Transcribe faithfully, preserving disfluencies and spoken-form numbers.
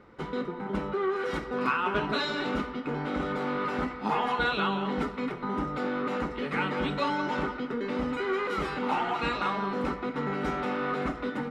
I've been playing all night long. You got me going all night long.